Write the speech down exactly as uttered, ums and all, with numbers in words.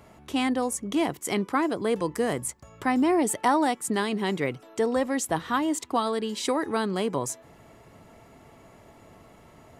candles, gifts, and private label goods, Primera's L X nine hundred delivers the highest quality short-run labels